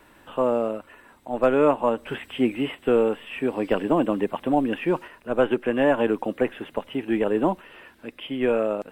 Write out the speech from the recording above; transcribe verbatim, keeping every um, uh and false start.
Euh, en valeur euh, tout ce qui existe euh, sur Gare-les-Dents et dans le département, bien sûr, la base de plein air et le complexe sportif de Gare-les-Dents, euh, qui euh,